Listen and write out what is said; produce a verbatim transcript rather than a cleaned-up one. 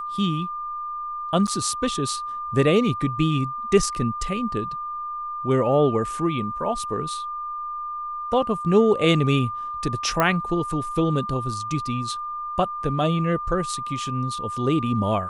He, unsuspicious that any could be discontented, where all were free and prosperous, thought of no enemy to the tranquil fulfilment of his duties but the minor persecutions of Lady Mar.